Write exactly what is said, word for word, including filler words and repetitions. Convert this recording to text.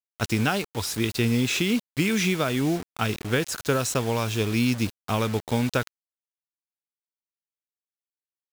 A tí najosvietenejší využívajú aj vec, ktorá sa volá, že lídy alebo kontakt.